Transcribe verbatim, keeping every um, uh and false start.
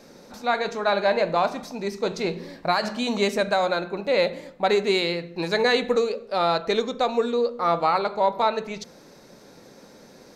లాగే చూడాలి కానీ ఆ గాసిప్స్ని తీసుకొచ్చి రాజకీయం చేసేద్దామని అనుకుంటే మరి ఇది నిజంగా ఇప్పుడు తెలుగు తమ్ముళ్ళు వాళ్ళ కోపాన్ని తీర్చు